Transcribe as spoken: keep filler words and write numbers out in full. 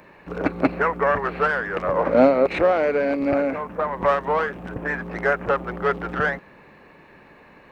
Kilgore was there, you know. Uh, that's right, and... Uh, I told some of our boys to see that you got something good to drink.